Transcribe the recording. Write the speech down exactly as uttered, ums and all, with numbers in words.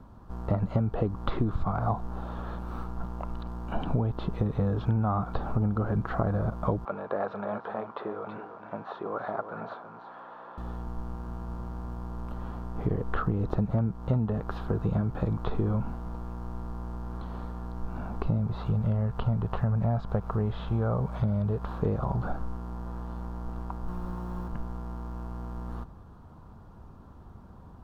an M P E G two file, which it is not. We're going to go ahead and try to open it as an M P E G two and, and see what happens. Here it creates an M index for the M P E G two. Okay, we see an error, can't determine aspect ratio, and it failed.